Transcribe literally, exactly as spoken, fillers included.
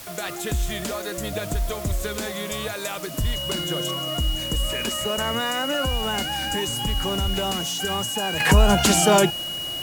بچه شیر یادت میداد چطور بوسه بگیری یه لب تیپ به جاش استرس دارم همه با من حس میکنم داشتم سر کارم که سر